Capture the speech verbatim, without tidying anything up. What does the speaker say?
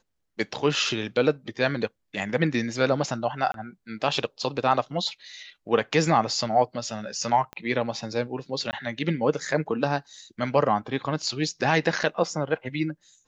بتخش للبلد بتعمل، يعني ده من بالنسبه لو مثلا لو احنا هننتعش الاقتصاد بتاعنا في مصر وركزنا على الصناعات، مثلا الصناعه الكبيره مثلا زي ما بيقولوا في مصر، احنا نجيب المواد الخام كلها من بره عن طريق قناه السويس، ده هيدخل اصلا الربح بينا